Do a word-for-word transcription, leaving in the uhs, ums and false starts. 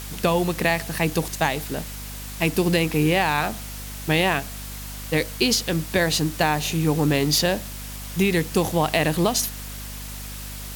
symptomen krijgt, dan ga je toch twijfelen. Ga je toch denken, ja, maar ja, er is een percentage jonge mensen die er toch wel erg last van.